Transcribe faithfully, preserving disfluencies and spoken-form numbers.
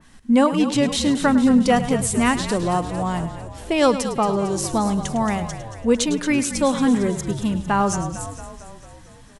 No Egyptian from whom death had snatched a loved one failed to follow the swelling torrent, which increased till hundreds became thousands.